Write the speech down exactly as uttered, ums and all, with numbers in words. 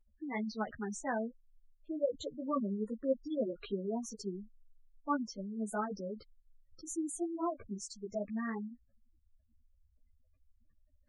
and, like myself, he looked at the woman with a good deal of curiosity, wanting, as I did, to see some likeness to the dead man.